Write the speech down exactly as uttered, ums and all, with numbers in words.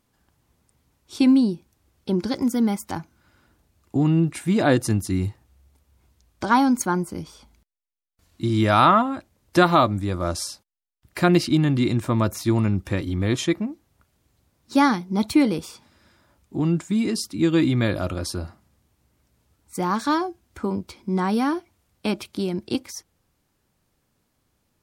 Chemie, im dritten Semester. Und wie alt sind Sie? dreiundzwanzig. Ja, da haben wir was. Kann ich Ihnen die Informationen per E-Mail schicken? Ja, natürlich. Und wie ist Ihre E-Mail-Adresse? sarah punkt nayer at g m x